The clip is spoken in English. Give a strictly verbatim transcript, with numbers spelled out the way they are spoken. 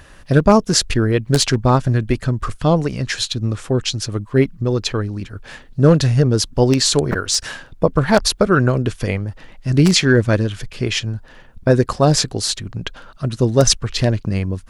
At about this period, Mister Boffin had become profoundly interested in the fortunes of a great military leader, known to him as Bully Sawyers, but perhaps better known to fame, and easier of identification, by the classical student under the less Britannic name of